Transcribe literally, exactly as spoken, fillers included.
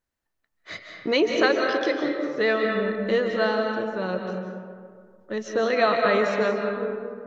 Nem sabe o que que aconteceu, né? Exato, exato. Mas foi legal. Aí, sabe?